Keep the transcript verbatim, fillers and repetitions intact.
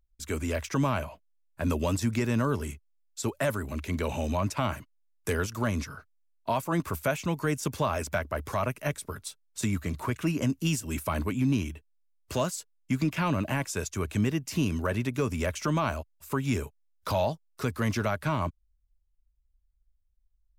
go the extra mile, and the ones who get in early so everyone can go home on time. There's Grainger, offering professional-grade supplies backed by product experts so you can quickly and easily find what you need. Plus, you can count on access to a committed team ready to go the extra mile for you. Call, click Grainger dot com.